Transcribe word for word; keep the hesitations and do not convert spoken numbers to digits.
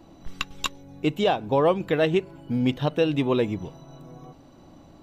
এতিয়া গৰম কেৰাহীত মিঠাতেল দিব লাগিব।